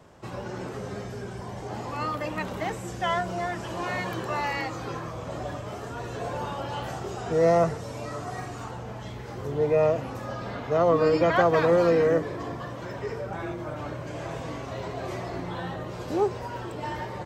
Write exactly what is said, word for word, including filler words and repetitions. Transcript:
Well, they have this Star Wars one, but... Yeah. And we got that one, well, we got, got that, that one earlier. One.